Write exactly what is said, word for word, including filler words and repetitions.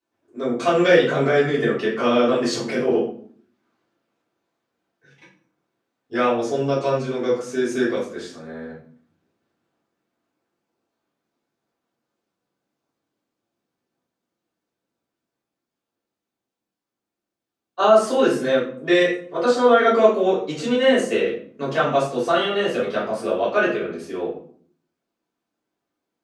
なんか考えに考え抜いての結果なんでしょうけど。いや、もうそんな感じの学生生活でしたね。あ、そうですね。で、私の大学はこう、いち、にねん生のキャンパスとさん、よねん生のキャンパスが分かれてるんですよ。